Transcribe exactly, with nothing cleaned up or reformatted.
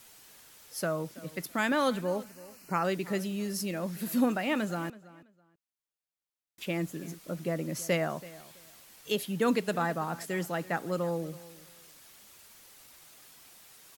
So if it's Prime eligible, probably because you use, you know, Fulfillment by Amazon, chances of getting a sale. If you don't get the buy box, there's like that little